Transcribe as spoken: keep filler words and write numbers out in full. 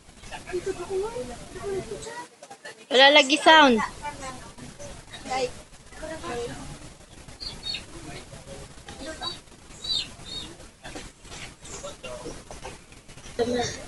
Wala lagi sound. Like.